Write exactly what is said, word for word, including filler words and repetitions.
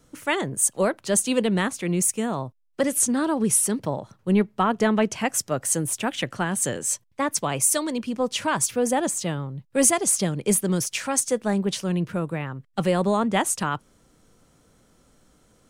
friends, or just even to master a new skill. But it's not always simple when you're bogged down by textbooks and structured classes. That's why so many people trust Rosetta Stone. Rosetta Stone is the most trusted language learning program, available on desktop